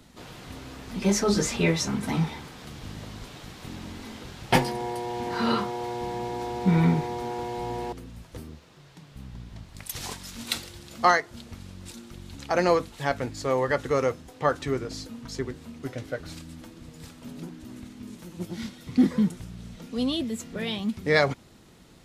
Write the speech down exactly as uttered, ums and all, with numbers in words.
I guess he'll just hear something. hmm. Alright. I don't know what happened, so we're going to have to go to part two of this. See what we can fix. We need the spring. Yeah.